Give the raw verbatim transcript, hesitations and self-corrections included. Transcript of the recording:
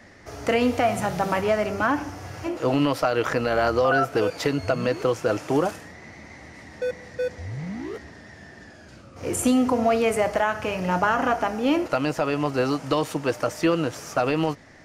treinta en Santa María del Mar. Unos aerogeneradores de ochenta metros de altura. Cinco muelles de atraque en La Barra también. También sabemos de dos subestaciones, sabemos